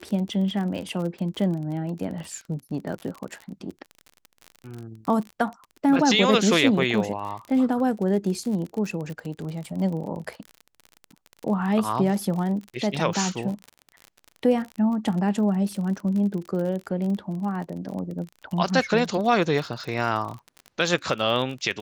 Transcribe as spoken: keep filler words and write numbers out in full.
偏真善美、稍微偏正能量一点的书籍到最后传递的。嗯，哦，到但是外国的迪士尼故事，啊、但是到外国的迪士尼故事我是可以读下去，那个我 OK。我还比较喜欢在长大之后，对呀、啊，然后长大之后我还喜欢重新读格格林童话等等，我觉得童话哦，但格林童话有的也很黑暗啊，但是可能解读